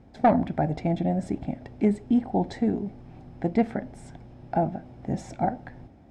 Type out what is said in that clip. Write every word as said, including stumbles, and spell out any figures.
formed by the tangent and the secant is equal to the difference of this arc.